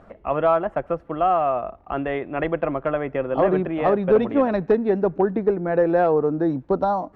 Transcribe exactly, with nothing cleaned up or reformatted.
அவரால் சக்ஸஸ்ஃபுல்லாக அந்த நடைபெற்ற மக்களவை தேர்தலில் வெற்றி. அவர் இது வரைக்கும் எனக்கு தெரிஞ்சு எந்த பொலிட்டிக்கல் மேடையில் அவர் வந்து இப்போ தான்